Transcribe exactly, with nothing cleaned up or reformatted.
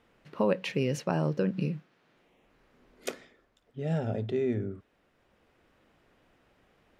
poetry as well, don't you? Yeah, I do.